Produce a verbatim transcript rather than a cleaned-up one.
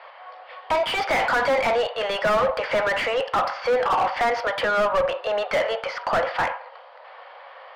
Entries that contain any illegal, defamatory, obscene, or offense material will be immediately disqualified.